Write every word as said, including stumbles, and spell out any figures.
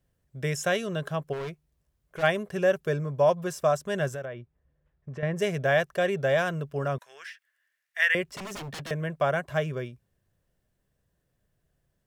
देसाई उन खां पोइ crime thriller film Bob बिस्वास में नज़र आई, जंहिं जे हिदायतकारी दया अन्नपूर्णा घोष ऐं रेड चिलीज़ एंटरटेनमेंट पारां ठाही वेई।